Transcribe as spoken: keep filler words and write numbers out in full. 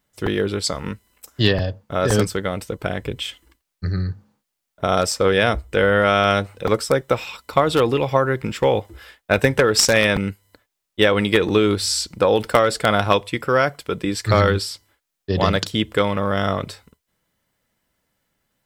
three years or something. Yeah. Uh, since we got into the package. Mm-hmm. Uh, so yeah, they're. Uh, it looks like the cars are a little harder to control. I think they were saying, yeah, when you get loose, the old cars kind of helped you correct, but these cars mm-hmm. want to keep going around.